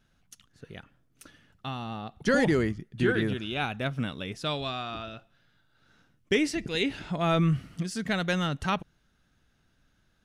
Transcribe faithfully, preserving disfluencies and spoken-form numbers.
So yeah. Uh, jury cool. duty. Jury duty. Yeah, definitely. So uh, basically, um, this has kind of been on the top.